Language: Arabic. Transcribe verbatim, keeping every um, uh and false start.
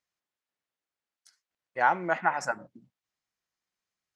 يا عم احنا حسبنا.